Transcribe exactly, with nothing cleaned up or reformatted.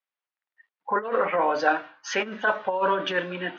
color rosa, senza poro germinativo.